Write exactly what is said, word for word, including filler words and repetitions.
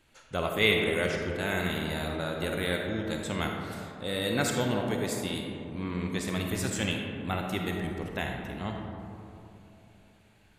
dalla febbre, rash cutanei alla diarrea acuta, insomma, eh, nascondono poi questi, mh, queste manifestazioni, malattie ben più importanti, no?